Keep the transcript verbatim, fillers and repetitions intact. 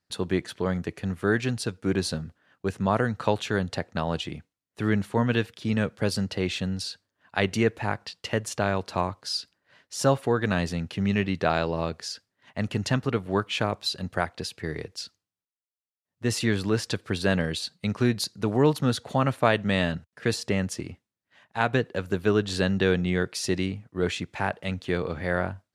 We'll be exploring the convergence of Buddhism with modern culture and technology through informative keynote presentations, idea-packed TED-style talks, self-organizing community dialogues, and contemplative workshops and practice periods. This year's list of presenters includes the world's most quantified man, Chris Dancy, abbot of the Village Zendo in New York City, Roshi Pat Enkyo O'Hara,